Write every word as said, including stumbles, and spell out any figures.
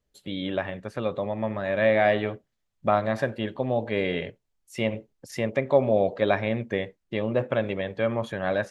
si la gente se lo toma a manera de gallo, van a sentir como que sien- sienten como que la gente tiene un desprendimiento emocional